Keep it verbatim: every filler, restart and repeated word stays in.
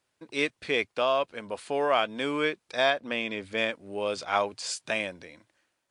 It picked up, and before I knew it, that main event was outstanding.